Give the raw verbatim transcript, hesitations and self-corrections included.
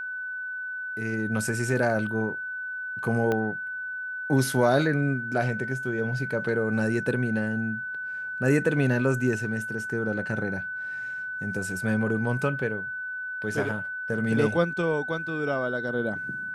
Eh, no sé si será algo como usual en la gente que estudia música, pero nadie termina en, nadie termina en los diez semestres que dura la carrera. Entonces me demoré un montón, pero pues Pero, ajá, pero terminé. ¿cuánto, cuánto duraba la carrera?